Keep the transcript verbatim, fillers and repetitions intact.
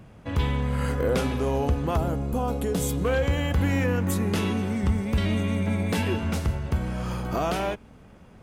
And though my pockets may be empty, I